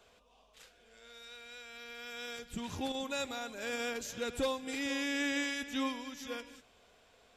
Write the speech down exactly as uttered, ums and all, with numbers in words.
تو خون من عشق تو می جوشه